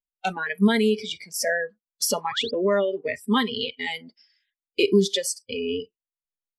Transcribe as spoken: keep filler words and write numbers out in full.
amount of money because you can serve so much of the world with money. And it was just a